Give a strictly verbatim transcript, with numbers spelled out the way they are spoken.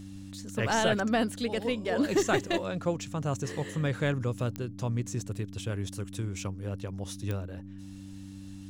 som exakt. Är den här mänskliga triggern. Exakt, och en coach är fantastisk. Och för mig själv då, för att ta mitt sista tips, så är det ju struktur som gör att jag måste göra det.